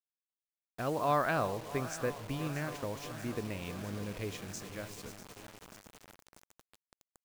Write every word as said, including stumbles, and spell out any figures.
L R L thinks that B natural should be the name when the notation is suggested.